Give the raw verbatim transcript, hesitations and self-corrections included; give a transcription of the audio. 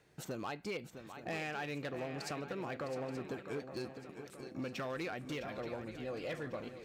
them. I did, and I didn't get along with some of them. I got along with the, the, the majority. I did. I got along with nearly everybody.